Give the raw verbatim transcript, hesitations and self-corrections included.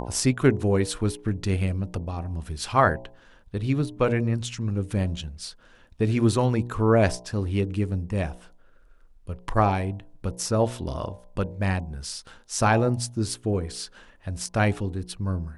A secret voice whispered to him at the bottom of his heart that he was but an instrument of vengeance, that he was only caressed till he had given death. But pride, but self-love, but madness silenced this voice and stifled its murmurs.